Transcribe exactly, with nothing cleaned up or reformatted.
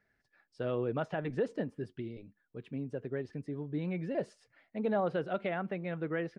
So it must have existence, this being, which means that the greatest conceivable being exists. And Ganello says, okay, I'm thinking of the greatest